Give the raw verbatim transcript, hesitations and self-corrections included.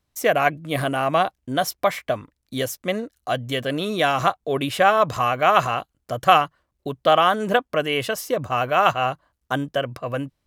तस्य राज्ञः नाम न स्पष्टं, यस्मिन् अद्यतनीयाः ओडिशाभागाः तथा उत्तरान्ध्रप्रदेशस्य भागाः अन्तर्भवन्ति।